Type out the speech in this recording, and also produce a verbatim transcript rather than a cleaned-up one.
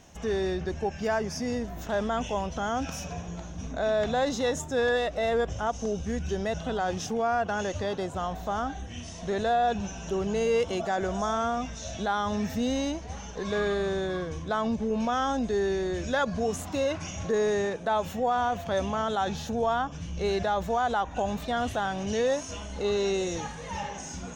De, de copiage, je suis vraiment contente. Euh, leur geste est, a pour but de mettre la joie dans le cœur des enfants, de leur donner également l'envie, le, l'engouement, de leur booster, de, d'avoir vraiment la joie et d'avoir la confiance en eux. Et